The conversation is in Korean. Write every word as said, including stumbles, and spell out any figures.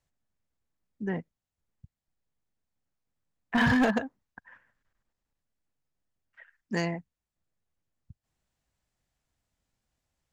네. 네.